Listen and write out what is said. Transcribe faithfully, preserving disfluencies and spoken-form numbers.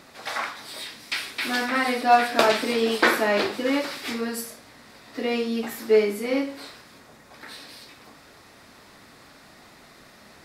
من من دار که تری ایکس ایگرگ پلس تری ایکس بی زد